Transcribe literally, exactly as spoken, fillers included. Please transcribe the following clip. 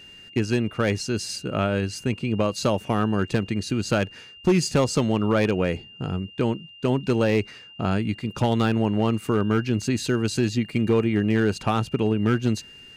is in crisis, uh, is thinking about self-harm or attempting suicide, please tell someone right away. Um, don't don't delay. Uh, you can call nine one one for emergency services. You can go to your nearest hospital emergency